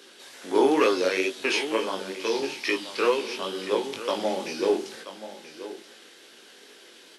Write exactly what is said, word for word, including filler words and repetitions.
गौड़दरे पुष्पमंतो चित्रौ संदौ तमोनिधौ